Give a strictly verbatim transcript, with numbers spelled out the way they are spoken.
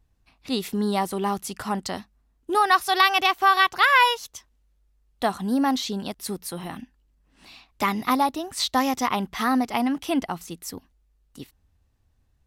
rief Mia so laut sie konnte. »Nur noch solange der Vorrat reicht!« Doch niemand schien ihr zuzuhören. Dann allerdings steuerte ein Paar mit einem Kind auf sie zu.